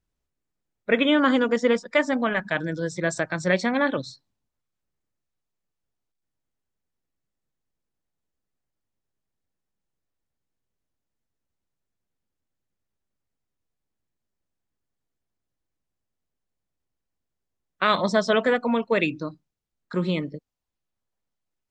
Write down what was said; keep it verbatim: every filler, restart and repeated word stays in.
Porque yo me imagino que si les, ¿qué hacen con la carne? Entonces, si la sacan, se la echan al arroz. Ah, o sea, solo queda como el cuerito, crujiente.